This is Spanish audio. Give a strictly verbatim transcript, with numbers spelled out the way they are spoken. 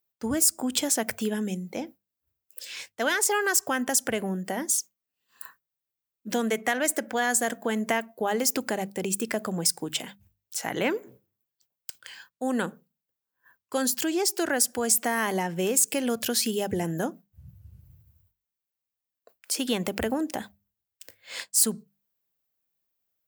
¿Tú escuchas activamente? Te voy a hacer unas cuantas preguntas donde tal vez te puedas dar cuenta cuál es tu característica como escucha. ¿Sale? Uno, ¿construyes tu respuesta a la vez que el otro sigue hablando? Siguiente pregunta.